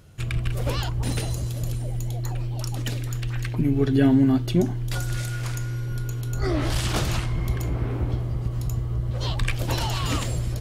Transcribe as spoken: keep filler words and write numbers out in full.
Quindi guardiamo un attimo.